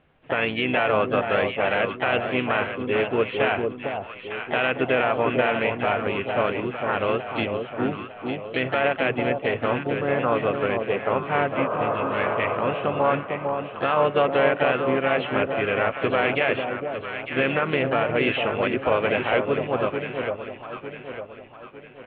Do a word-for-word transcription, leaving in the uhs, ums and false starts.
سنگین در آزادراه کرج از این محدوده گلشهر. تردد روان در محورهای چالوس، هراس، فیروزکوه، محور قدیم تهران بومن، آزادراه تهران پردیس، آزادراه تهران شمال و آزادراه غربی رشت مسیر رفت و برگشت. ضمن محورهای شمالی قابل هر گونه مداخله